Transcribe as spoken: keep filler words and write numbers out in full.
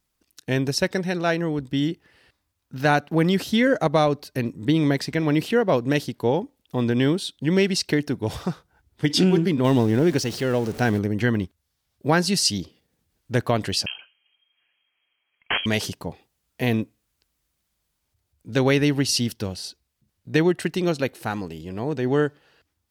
And the second headliner would be that when you hear about, and being Mexican, when you hear about Mexico on the news, you may be scared to go, which mm. would be normal, you know, because I hear it all the time. I live in Germany. Once you see the countryside, Mexico, and the way they received us, they were treating us like family, you know? They were